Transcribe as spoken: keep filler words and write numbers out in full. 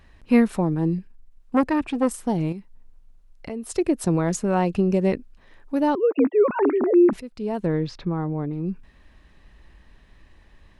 Here, Foreman, look after this sleigh and stick it somewhere so that I can get it without looking through one hundred fifty others tomorrow morning.